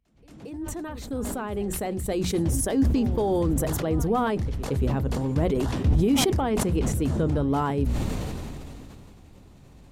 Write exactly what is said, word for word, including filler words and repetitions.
International signing sensation Sophie Fawns explains why, if you haven't already, you should buy a ticket to see Thunder live.